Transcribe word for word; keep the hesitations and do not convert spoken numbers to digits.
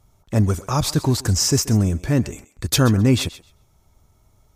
And with obstacles consistently impending, determination